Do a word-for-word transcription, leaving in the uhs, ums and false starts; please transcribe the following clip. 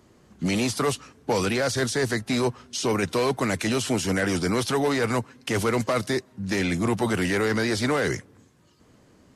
Ministros, podría hacerse efectivo, sobre todo con aquellos funcionarios de nuestro gobierno que fueron parte del grupo guerrillero eme diecinueve.